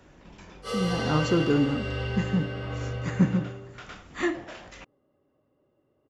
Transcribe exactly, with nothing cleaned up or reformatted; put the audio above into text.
Yeah, I also don't know.